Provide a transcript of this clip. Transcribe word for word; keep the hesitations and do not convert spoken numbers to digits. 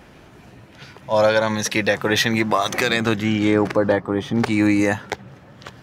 और अगर हम इसकी डेकोरेशन की बात करें तो जी ये ऊपर डेकोरेशन की हुई है,